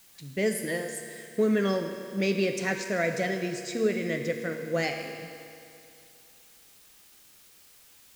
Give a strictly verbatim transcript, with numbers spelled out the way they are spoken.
business, women will maybe attach their identities to it in a different way.